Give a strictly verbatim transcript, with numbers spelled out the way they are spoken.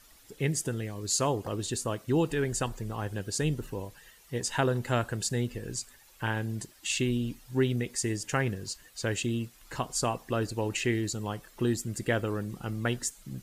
instantly I was sold. I was just like, you're doing something that I've never seen before. It's Helen Kirkham sneakers, and she remixes trainers. So she cuts up loads of old shoes and like glues them together and, and makes